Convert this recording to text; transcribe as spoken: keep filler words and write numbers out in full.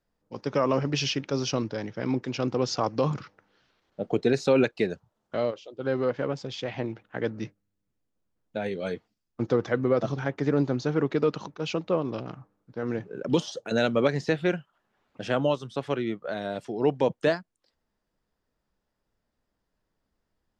واتكل على الله، ما بحبش اشيل كذا شنطه يعني، فاهم؟ ممكن شنطه بس على الظهر. أنا كنت لسه اقول لك كده. اه الشنطه اللي بيبقى فيها بس الشاحن الحاجات دي. ايوه ايوه. انت بتحب بقى تاخد حاجات كتير وانت مسافر وكده وتاخد كذا شنطه، ولا بتعمل ايه؟ بص انا لما باجي اسافر، عشان معظم سفري بيبقى في اوروبا بتاع